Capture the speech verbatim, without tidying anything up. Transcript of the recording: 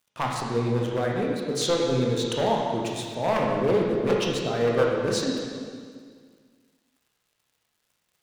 possibly in his writings, but certainly in his talk, which is far and away the richest I have ever listened to.